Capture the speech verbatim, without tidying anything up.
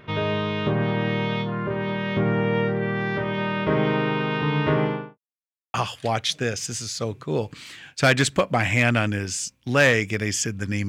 Oh, watch this. This is so cool. So I just put my hand on his leg and I said the name